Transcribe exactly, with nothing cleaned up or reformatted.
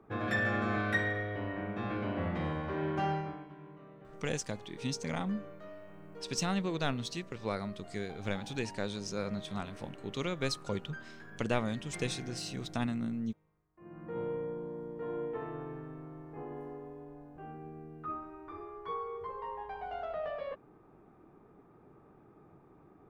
През, както и в Instagram. Специални благодарности, предполагам тук е времето да изкажа за Национален фонд култура, без който предаването щеше да си остане на ниво.